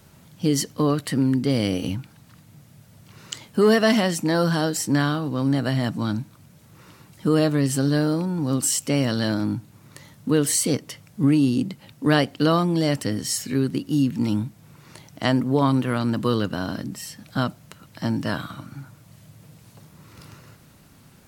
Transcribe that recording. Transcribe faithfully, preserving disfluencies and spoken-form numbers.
his autumn day. Whoever has no house now will never have one. Whoever is alone will stay alone, will sit, read, write long letters through the evening, and wander on the boulevards, up and down.